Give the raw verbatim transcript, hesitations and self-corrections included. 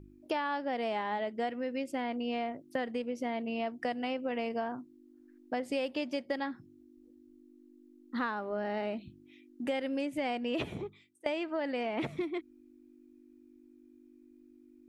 क्या करे यार, गर्मी भी सहनी है, सर्दी भी सहनी है, अब करना ही पड़ेगा। बस ये है कि जितना। हाँ वो है, गर्मी सहनी है। सही बोले हैं।